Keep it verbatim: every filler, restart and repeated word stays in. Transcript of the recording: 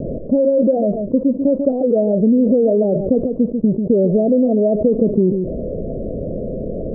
Hello there, this is Pascal, the new Halo Lab, Tech Assistant here, running on Replica T.